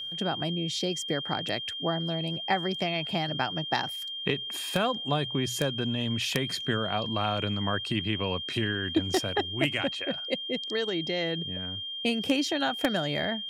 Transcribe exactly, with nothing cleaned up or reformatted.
about my new Shakespeare project, where I'm learning everything I can about Macbeth. It felt like we said the name Shakespeare out loud and the marquee people appeared and said, we gotcha. It really did. Yeah. In case you're not familiar,